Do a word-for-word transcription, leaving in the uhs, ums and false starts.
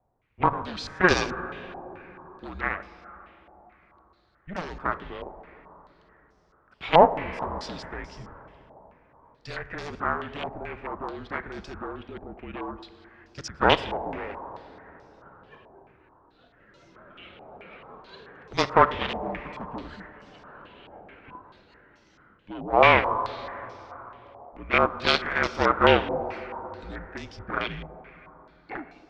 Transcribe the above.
What are you scared? Or not? You know what I'm talking about. Talking from suspecting. Jack is a very talking in five hours, not gonna ten hours, not gonna twenty hours. It's exhausting all the way. I'm not talking about anyone in particular. But wow. Without Jack and five hours, and then thinking about it.